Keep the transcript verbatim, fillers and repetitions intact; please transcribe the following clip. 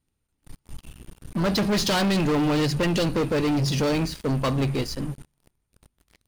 Much of his time in Rome was spent on preparing his drawings from publication.